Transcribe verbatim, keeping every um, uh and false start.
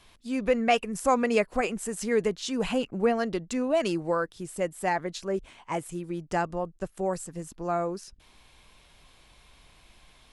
"You've been making so many acquaintances here that you ain't willing to do any work," he said savagely as he redoubled the force of his blows.